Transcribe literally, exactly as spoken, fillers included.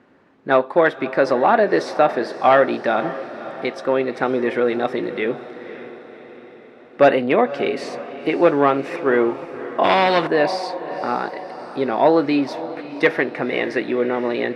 Now, of course, because a lot of this stuff is already done, it's going to tell me there's really nothing to do. But in your case, it would run through all of this, uh, you know, all of these different commands that you would normally enter.